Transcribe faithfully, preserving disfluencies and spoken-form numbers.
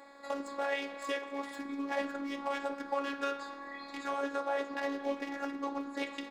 Von zwei sehr großzügigen Einfamilienhäusern gegründet wird. Diese Häuser weisen eine Wohnmenge an fünfundsechzig